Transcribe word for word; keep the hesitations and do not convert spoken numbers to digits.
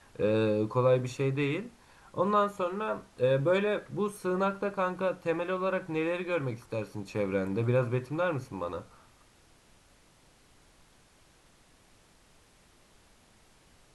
Ee, kolay bir şey değil. Ondan sonra e, böyle bu sığınakta kanka temel olarak neleri görmek istersin çevrende? Biraz betimler misin bana?